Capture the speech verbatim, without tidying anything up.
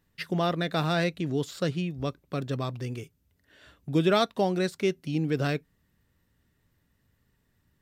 नीतीश कुमार ने कहा है कि वो सही वक्त पर जवाब देंगे। गुजरात कांग्रेस के तीन विधायक